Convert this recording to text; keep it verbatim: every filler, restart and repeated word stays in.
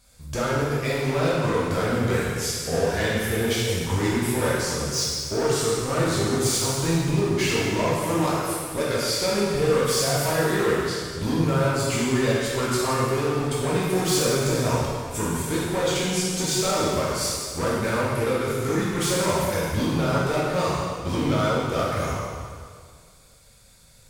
Diamond and lab-grown diamond bands, all hand-finished and graded for excellence. Or surprise you with something Blue she'll love for life, like a stunning pair of sapphire earrings. Blue Nile's jewelry experts are available twenty-four seven to help, from fit questions to style advice. Right now, get up to thirty percent off at Blue Nile dot com. Blue Nile dot com.